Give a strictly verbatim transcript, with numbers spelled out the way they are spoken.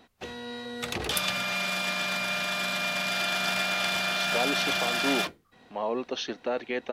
Σκάλισε παντού, μα όλα τα συρτάρια ήταν